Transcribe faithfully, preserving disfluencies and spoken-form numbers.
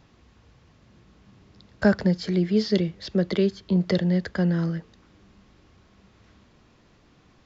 как на телевизоре смотреть интернет каналы